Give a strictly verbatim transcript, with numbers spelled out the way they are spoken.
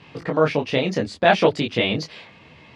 with commercial chains and specialty chains.